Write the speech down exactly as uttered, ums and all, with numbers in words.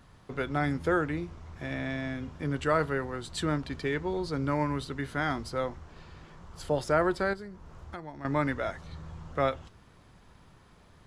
Up at nine thirty, and in the driveway was two empty tables and no one was to be found. So it's false advertising. I want my money back. But